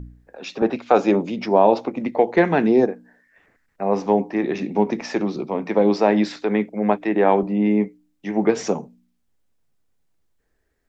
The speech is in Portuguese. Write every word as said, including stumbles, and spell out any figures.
a gente vai ter que fazer um vídeo aulas, porque de qualquer maneira elas vão ter, vão ter que ser, a gente vai usar isso também como material de divulgação.